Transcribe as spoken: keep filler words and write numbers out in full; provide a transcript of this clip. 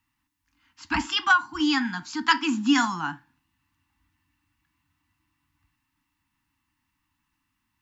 Спасибо, охуенно. Все так и сделала.